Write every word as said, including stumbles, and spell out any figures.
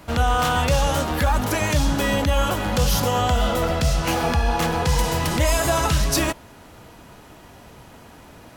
Как ты меня нашла?